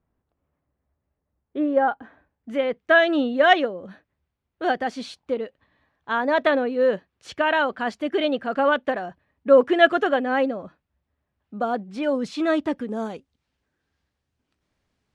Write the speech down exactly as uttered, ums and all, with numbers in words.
いや、絶対に嫌よ。私知ってる。あなたの言う力を貸してくれに関わったらろくなことがないの。バッジを失いたくない。